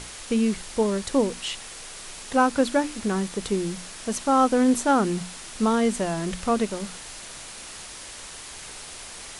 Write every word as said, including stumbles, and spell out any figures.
The youth bore a torch. Glaucus recognized the two as father and son, miser and prodigal.